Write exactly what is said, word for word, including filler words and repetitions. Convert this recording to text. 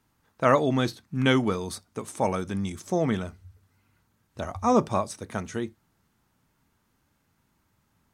There are almost no wills that follow the new formula. There are other parts of the country